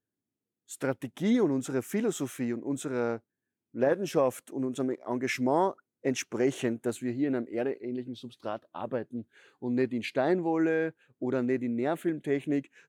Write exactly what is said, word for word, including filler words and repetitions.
Strategie und unserer Philosophie und unserer Leidenschaft und unserem Engagement entsprechend, dass wir hier in einem erdeähnlichen Substrat arbeiten und nicht in Steinwolle oder nicht in Nährfilmtechnik,